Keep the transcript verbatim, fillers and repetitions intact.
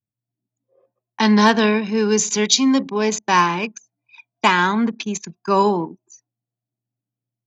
Another, who was searching the boy's bags, found the piece of gold.